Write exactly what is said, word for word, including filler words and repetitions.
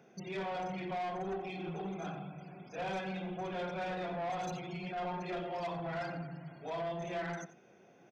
سيرة فاروق الأمة ثاني الخلفاء الراشدين رضي الله عنه ورضي عنه.